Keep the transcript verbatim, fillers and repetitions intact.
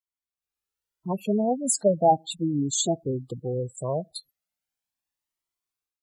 I can always go back to being a shepherd, the boy thought.